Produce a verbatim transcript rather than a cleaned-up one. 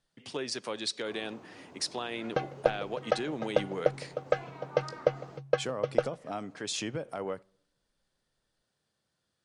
Please, if I just go down, explain uh, what you do and where you work. Sure, I'll kick off. I'm Chris Schubert. I work